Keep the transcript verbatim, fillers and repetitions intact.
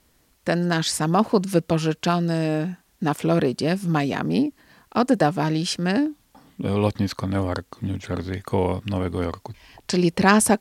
Ten nasz samochód wypożyczony na Florydzie, w Miami, oddawaliśmy... Lotnisko Newark, New Jersey, koło Nowego Jorku. Czyli trasa,